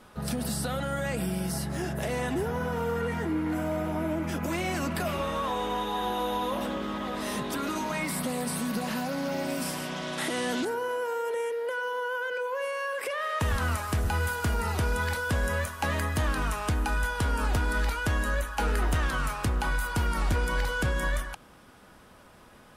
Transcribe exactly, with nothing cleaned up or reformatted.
Turns the sun rays and on and on we'll go, through the wastelands, through the highways, and on.